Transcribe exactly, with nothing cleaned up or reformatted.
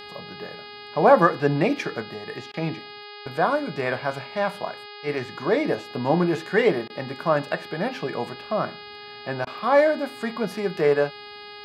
of the data. However, the nature of data is changing. The value of data has a half-life. It is greatest the moment it is created and declines exponentially over time. And the higher the frequency of data,